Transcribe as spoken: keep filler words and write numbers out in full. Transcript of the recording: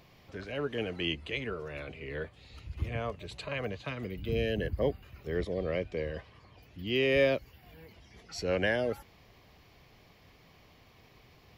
If there's ever going to be a gator around here, you know, just time and time and again, and oh, there's one right there. Yeah. So now